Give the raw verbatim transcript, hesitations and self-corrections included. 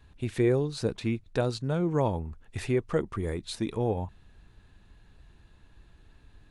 He feels that he does no wrong if he appropriates the ore.